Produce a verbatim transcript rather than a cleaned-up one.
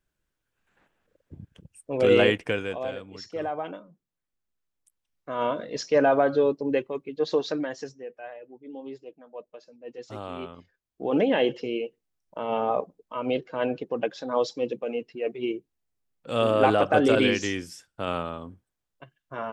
तो वही। लाइट कर देता है और मूड इसके को। अलावा ना, हाँ इसके अलावा जो तुम देखो कि जो सोशल मैसेज देता है वो भी मूवीज देखना बहुत पसंद है। जैसे कि हाँ। वो नहीं आई थी आ, आमिर खान की प्रोडक्शन हाउस में जो बनी थी अभी, अ, लापता लापता लेडीज। लेडीज, हाँ। हाँ